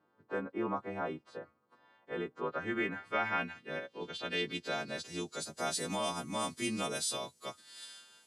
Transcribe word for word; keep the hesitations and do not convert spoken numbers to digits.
ilmakehä itse. Eli tuota hyvin vähän ja oikeastaan ei mitään näistä hiukkaista pääsee maahan, maan pinnalle saakka.